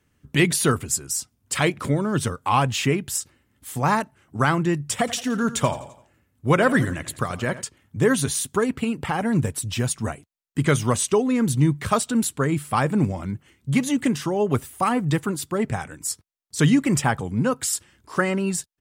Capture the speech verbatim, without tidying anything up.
Big surfaces, tight corners, or odd shapes, flat, rounded, textured, or tall. Whatever your next project, there's a spray paint pattern that's just right. Because Rust-Oleum's new Custom Spray five in one gives you control with five different spray patterns. So you can tackle nooks, crannies,